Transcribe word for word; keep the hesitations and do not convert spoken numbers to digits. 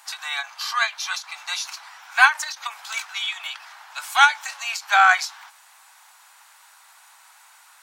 today on treacherous conditions. That is completely unique. The fact that these guys